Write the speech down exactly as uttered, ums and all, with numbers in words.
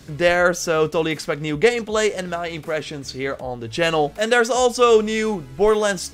there, so totally expect new gameplay and my impressions here on the channel. And there's also new Borderlands